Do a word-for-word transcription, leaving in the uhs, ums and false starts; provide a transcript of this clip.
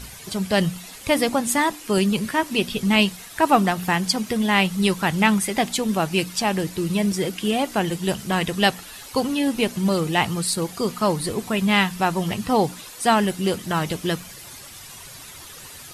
trong tuần. Theo giới quan sát, với những khác biệt hiện nay, các vòng đàm phán trong tương lai nhiều khả năng sẽ tập trung vào việc trao đổi tù nhân giữa Kiev và lực lượng đòi độc lập, cũng như việc mở lại một số cửa khẩu giữa Ukraine và vùng lãnh thổ do lực lượng đòi độc lập